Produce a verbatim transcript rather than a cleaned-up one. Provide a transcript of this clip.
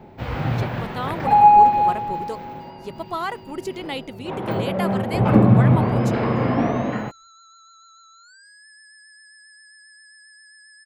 எப்பதான் உனக்கு பொறுப்பு வரப்போகுதோ? எப்ப பாரு குடிச்சிட்டு நைட்டு வீட்டுக்கு லேட்டா வரதே உனக்கு குழப்பமா போச்சு.